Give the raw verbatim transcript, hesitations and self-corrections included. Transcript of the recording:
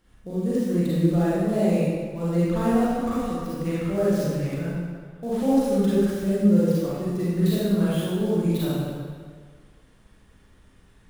All this they do, by the way, when they pile up the profits of the employers of labor, or force them to explain those profits in bitter commercial war with each other.